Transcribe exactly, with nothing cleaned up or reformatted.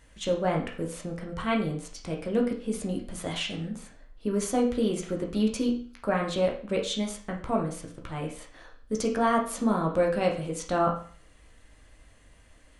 Roger went with some companions to take a look at his new possessions. He was so pleased with the beauty, grandeur, richness and promise of the place that a glad smile broke over his dark